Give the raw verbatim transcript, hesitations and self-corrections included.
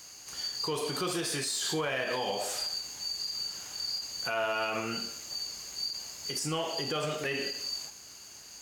Of course, because this is squared off, um, it's not, it doesn't, they,